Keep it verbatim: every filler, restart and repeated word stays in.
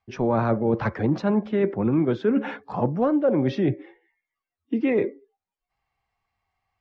좋아하고 다 괜찮게 보는 것을 거부한다는 것이 이게